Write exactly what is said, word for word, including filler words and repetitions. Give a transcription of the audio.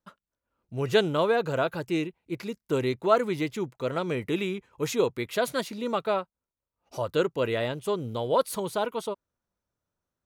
म्हज्या नव्या घराखातीर इतलीं तरेकवार विजेचीं उपकरणां मेळटलीं अशी अपेक्षाच नाशिल्ली म्हाका. हो तर पर्यायांचो नवोच संवसार कसो!